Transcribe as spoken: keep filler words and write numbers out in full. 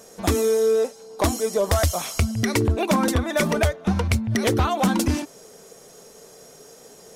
Come get your right. Go, you mean, I'm going to